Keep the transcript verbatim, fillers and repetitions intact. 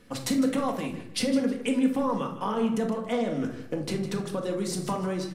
Tim McCarthy, chairman of Immunopharma, I M M, and Tim talks about their recent fundraise.